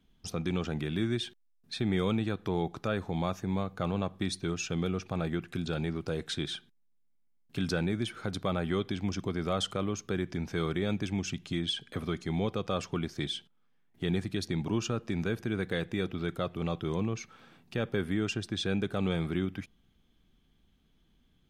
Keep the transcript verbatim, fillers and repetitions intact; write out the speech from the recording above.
Κωνσταντίνος Αγγελίδης σημειώνει για το οκτάηχο μάθημα Κανόνα Πίστεως σε μέλος Παναγιώτου Κιλτζανίδου τα εξής. Κιλτζανίδης Χατζηπαναγιώτης, μουσικοδιδάσκαλος, περί την θεωρίαν της μουσικής, ευδοκιμότατα ασχοληθής. Γεννήθηκε στην Προύσα την δεύτερη δεκαετία του δέκατου ένατου αιώνος και απεβίωσε στις έντεκα Νοεμβρίου του